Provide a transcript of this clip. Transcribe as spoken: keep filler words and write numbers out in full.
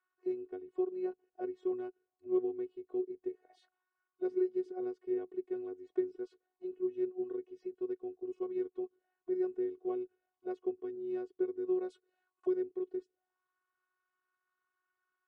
en California, Arizona, Nuevo México y Texas. Las leyes a las que aplican las dispensas incluyen un requisito de concurso abierto, mediante el cual las compañías perdedoras pueden protestar